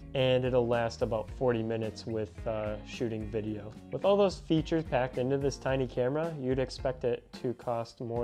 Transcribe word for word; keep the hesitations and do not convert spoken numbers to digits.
and it'll last about forty minutes with uh, shooting video. With all those features packed into this tiny camera, you'd expect it to cost more